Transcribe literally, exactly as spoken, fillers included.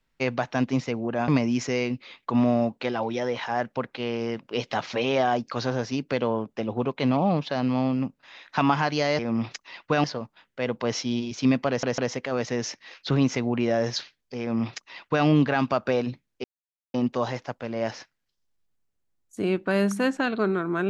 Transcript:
es bastante insegura. Me dicen como que la voy a dejar porque está fea y cosas así, pero te lo juro que no, o sea, no, no- jamás haría eso. em, Bueno, eso, pero pues sí, sí me parece, parece que a veces sus inseguridades em, juegan un gran papel en todas estas peleas. Sí, pues es algo normal.